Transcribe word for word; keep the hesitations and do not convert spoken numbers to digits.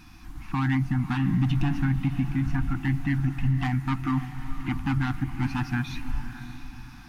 For example, digital certificates are protected within tamper-proof cryptographic processors.